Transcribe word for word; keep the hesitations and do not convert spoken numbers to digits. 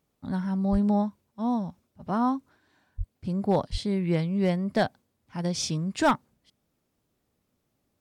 让他摸一摸。哦，宝宝，苹果是圆圆的，它的形状